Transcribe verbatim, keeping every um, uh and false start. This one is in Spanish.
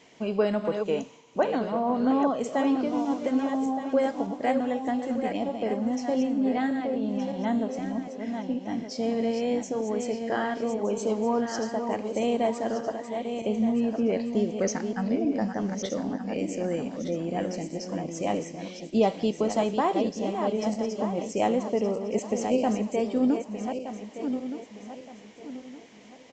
Muy bueno porque, bueno, no, no, está bien que uno no, te- no pueda comprar, no le alcance el dinero, pero uno es feliz mirando y imaginándose, ¿no? Y tan chévere eso, o ese carro, o ese bolso, esa cartera, esa ropa, es muy divertido. Pues a, a mí me encanta mucho eso de, de ir a los centros comerciales. Y aquí pues hay varios, hay varios centros comerciales, pero específicamente hay uno